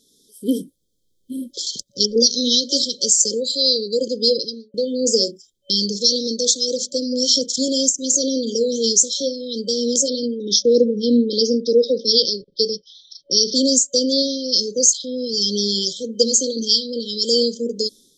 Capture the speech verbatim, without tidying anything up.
لا معاكي حق الصراحة، برضه بيبقى موضوع مزعج. يعني انت فعلا ما انتش عارف كام واحد، في ناس مثلا اللي هو هي صاحية عندها مثلا مشوار مهم لازم تروحه فايقة وكده، في ناس تانية هتصحى يعني حد مثلا هيعمل عملية فرض